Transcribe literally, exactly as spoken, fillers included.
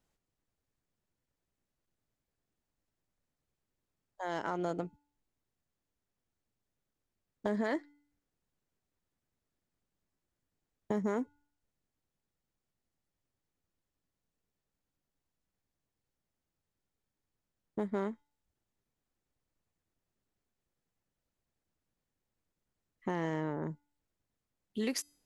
Ha, anladım. Hı hı. Hı hı. Hı hı. Ha. Lüks